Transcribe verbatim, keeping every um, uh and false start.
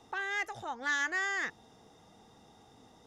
ป้าเจ้าของร้านน่ะ